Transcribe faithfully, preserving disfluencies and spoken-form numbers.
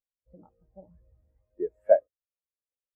came up before. The effect